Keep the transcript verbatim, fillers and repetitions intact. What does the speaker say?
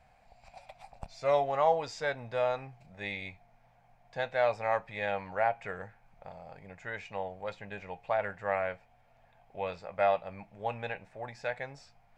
So when all was said and done, the ten thousand R P M Raptor, uh, you know, traditional Western Digital platter drive was about a one minute and forty seconds.